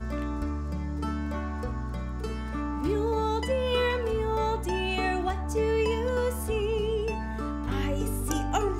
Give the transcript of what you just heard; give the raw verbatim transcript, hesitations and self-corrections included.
Mule deer, mule deer, what do you see? I see a